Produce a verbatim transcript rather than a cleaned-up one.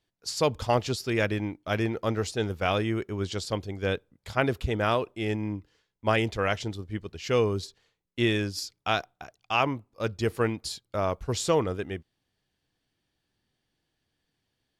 subconsciously, I didn't I didn't understand the value. It was just something that kind of came out in my interactions with people at the shows. Is I, I I'm a different uh, persona that maybe